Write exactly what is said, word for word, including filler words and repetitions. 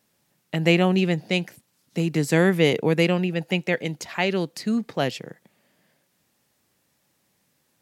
And they don't even think they deserve it, or they don't even think they're entitled to pleasure.